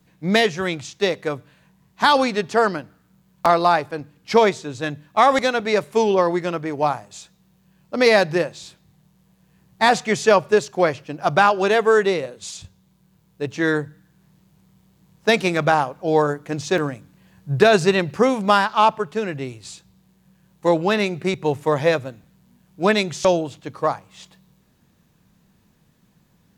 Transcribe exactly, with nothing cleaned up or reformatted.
measuring stick of how we determine our life and choices. And are we going to be a fool or are we going to be wise? Let me add this. Ask yourself this question about whatever it is that you're thinking about or considering. Does it improve my opportunities for winning people for heaven, winning souls to Christ?